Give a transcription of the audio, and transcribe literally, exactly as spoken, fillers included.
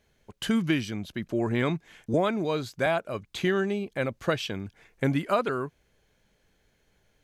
Two visions before him. One was that of tyranny and oppression, and the other